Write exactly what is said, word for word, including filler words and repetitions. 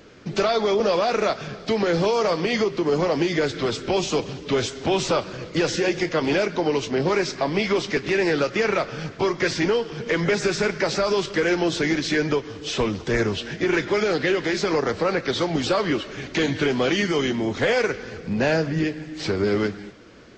Un trago en una barra, tu mejor amigo, tu mejor amiga es tu esposo, tu esposa, y así hay que caminar como los mejores amigos que tienen en la tierra, porque si no, en vez de ser casados, queremos seguir siendo solteros. Y recuerden aquello que dicen los refranes que son muy sabios, que entre marido y mujer nadie se debe